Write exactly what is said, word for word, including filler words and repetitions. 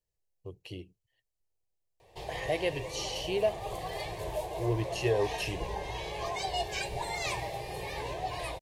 اوكي. حاجة بتشيلك وبتش... وبتشيلك.